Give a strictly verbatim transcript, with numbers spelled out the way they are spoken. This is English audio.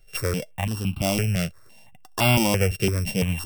for Amazon Prime or all other streaming services.